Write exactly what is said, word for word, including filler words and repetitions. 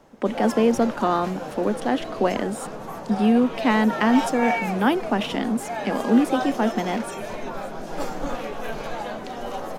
podcastbabes.com forward slash quiz. You can answer nine questions. It will only take you five minutes.